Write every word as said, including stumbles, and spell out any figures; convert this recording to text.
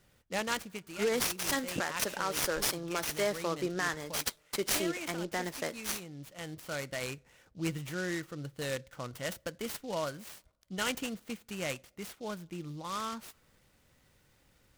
Risks and threats of outsourcing must therefore be managed to achieve any benefits. Unions, and so they withdrew from the third contest, but this was nineteen fifty-eight. This was the last